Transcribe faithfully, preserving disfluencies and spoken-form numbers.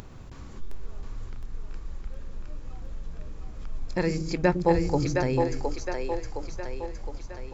ради тебя полком стоит.